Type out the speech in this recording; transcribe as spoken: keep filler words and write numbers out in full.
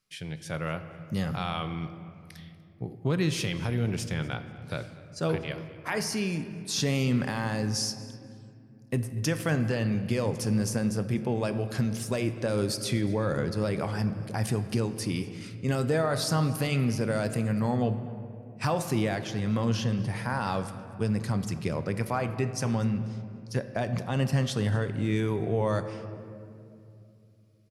et cetera. Yeah. Um, what is shame? How do you understand that, that so idea? I see shame as, it's different than guilt in the sense of people like will conflate those two words. They're like, oh, I'm, I feel guilty. You know, there are some things that are, I think, a normal, healthy actually emotion to have when it comes to guilt. Like if I did someone to unintentionally hurt you, or